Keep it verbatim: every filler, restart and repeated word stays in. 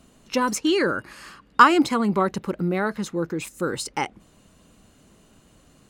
jobs here. I am telling Bart to put America's workers first at